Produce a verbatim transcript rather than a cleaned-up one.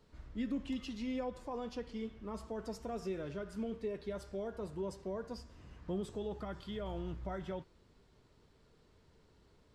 E do kit de alto-falante aqui nas portas traseiras. Já desmontei aqui as portas, duas portas. Vamos colocar aqui ó, um par de alto